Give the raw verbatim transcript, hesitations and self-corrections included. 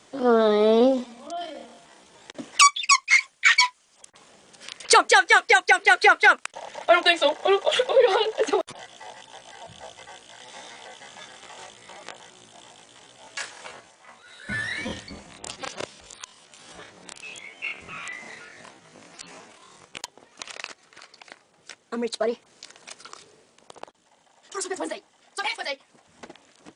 Oi. Jump, jump, jump, jump, jump, jump, jump, jump. I don't think so. I don't, oh my god. I'm rich, buddy. First Wednesday. So next Wednesday.